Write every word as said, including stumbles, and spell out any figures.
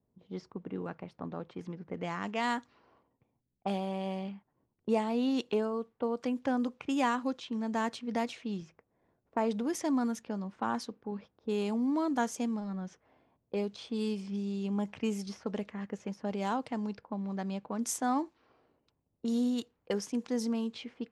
A gente descobriu a questão do autismo e do T D A H. Eh, e aí eu tô tentando criar a rotina da atividade física. Faz duas semanas que eu não faço, porque uma das semanas eu tive uma crise de sobrecarga sensorial, que é muito comum da minha condição, e eu simplesmente